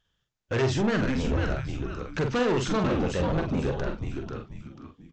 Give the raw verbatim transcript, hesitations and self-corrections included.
Резюме на книгата. Каква е основната тема на книгата?